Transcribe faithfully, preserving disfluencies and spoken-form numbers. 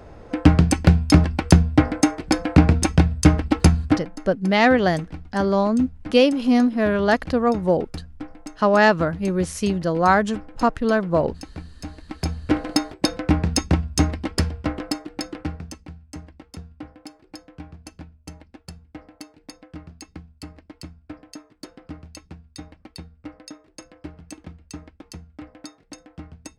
But Maryland alone gave him her electoral vote. However, he received a larger popular vote.